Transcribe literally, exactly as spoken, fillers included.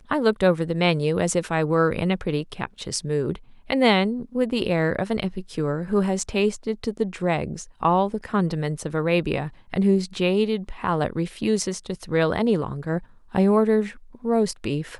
I looked over the menu as if I were in a pretty captious mood, and then, with the air of an epicure who has tasted to the dregs all the condiments of Arabia and whose jaded palate refuses to thrill any longer, I ordered roast beef.